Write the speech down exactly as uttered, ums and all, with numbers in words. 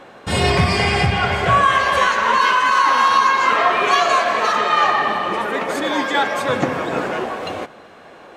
Jackson.